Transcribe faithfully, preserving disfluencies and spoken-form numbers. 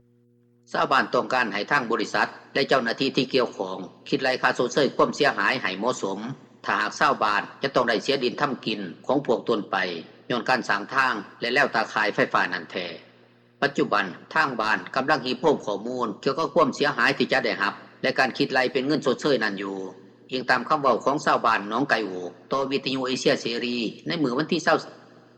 ชาวบ้านต้องการให้ทางบริษัทและเจ้าหน้าที่ที่เกี่ยวข้องคิดรายค่าชดเชยความเสียหายให้เหมาะสมถ้าหากชาวบ้านจะต้องได้เสียดินทำกินของพวกตนไปย้อนการสร้างทางและแล้วตาข่ายไฟฟ้านั่นแท้ปัจจุบันทางบ้านกำลังหีบโพมข้อมูลเกี่ยวกับความเสียหายที่จะได้รับและการคิดรายเป็นเงินชดเชยนั่นอยู่อิงตามคำเว้าของชาวบ้านหนองไก่โอกต่อวิทยุเอเชียเสรีในมื้อวันที่